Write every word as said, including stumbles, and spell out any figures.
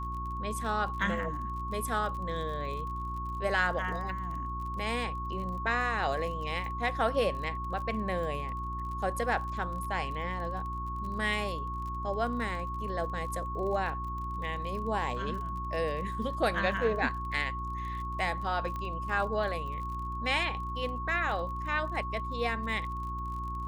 ไม่ชอบอนม า ไม่ชอบเนย เวลาบออกว่า า "แม่กินเปล่า?" อะไรอย่างเงี้ย ถ้าเขาเห็นน่ะว่าเป็นเนยอะ เขาจะแบบทำใส่หน้า แล้วก็ "ไม่ เพราะว่าม้ากินแล้วม้าจะอ้วก ม้าไม่ไหว" อะฮะ เออ ทุกคนอก็คือแบบ า อะ แต่พอไปกินข้าวพวก อะไรอย่างเงี้ย "แม่กินเปล่า ข้าวผัดกระเทียมอะ?"